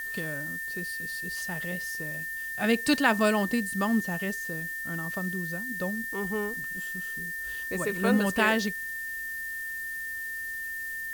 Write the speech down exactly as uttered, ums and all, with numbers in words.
que c'est, c'est, ça reste... Euh, avec toute la volonté du monde, ça reste euh, un enfant de douze ans. Donc, mm-hmm. c'est, c'est, Mais ouais, c'est le montage... Que...